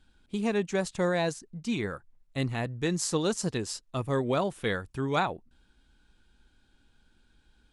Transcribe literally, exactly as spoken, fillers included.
He had addressed her as dear and had been solicitous of her welfare throughout.